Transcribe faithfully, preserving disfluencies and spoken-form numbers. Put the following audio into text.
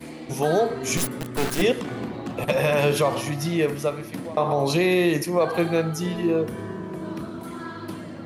souvent, juste pour me dire, euh, genre je lui dis vous avez fait quoi à manger et tout, après il me dit euh,